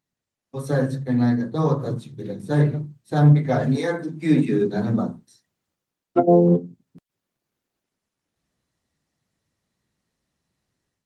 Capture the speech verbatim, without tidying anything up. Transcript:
おさえつけない方はお立ちください。賛美歌にひゃくきゅうじゅうななばんです。